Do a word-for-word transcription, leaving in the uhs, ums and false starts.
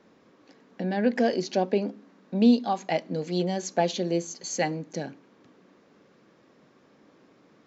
America is dropping me off at Novena Specialist Centre